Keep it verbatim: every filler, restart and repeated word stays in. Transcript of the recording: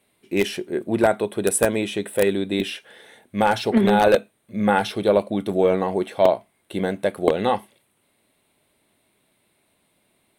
És úgy látod, hogy a személyiségfejlődés másoknál uh-huh. máshogy alakult volna, hogyha kimentek volna?